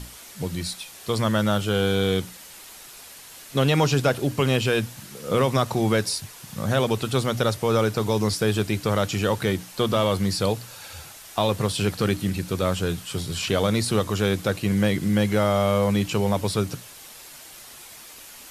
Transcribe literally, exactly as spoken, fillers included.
odísť. To znamená, že no nemôžeš dať úplne, že rovnakú vec, no hej, lebo to, čo sme teraz povedali, to Golden State, že týchto hráči, že OK, to dáva zmysel, ale proste, že ktorý tým ti to dá, že čo šialení sú, akože taký me- mega, oný, čo bol naposledy